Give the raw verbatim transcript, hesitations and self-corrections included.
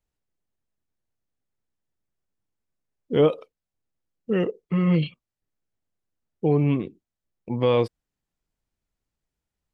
Ja, ja. Und was